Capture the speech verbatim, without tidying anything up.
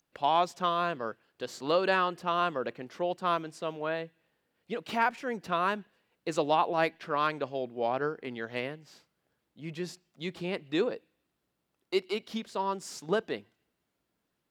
pause time or to slow down time or to control time in some way. You know, capturing time is a lot like trying to hold water in your hands. You just, you can't do it. It, it keeps on slipping.